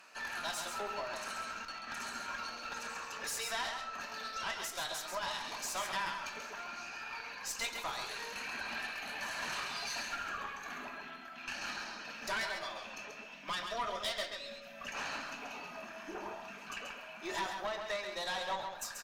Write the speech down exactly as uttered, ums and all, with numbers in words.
That's the cool part. You see that? I just got a splat, somehow. Stick fight. Dynamo, my mortal enemy. You have one thing that I don't.